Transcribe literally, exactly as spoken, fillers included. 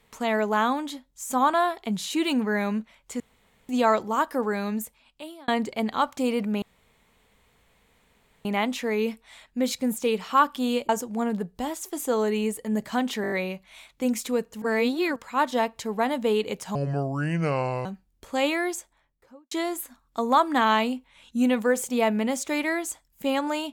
player lounge, sauna, and shooting room to the art locker rooms and an updated main entry. Michigan State Hockey has one of the best facilities in the country, thanks to a three-year project to renovate its home arena. Players, coaches, alumni, university administrators, family,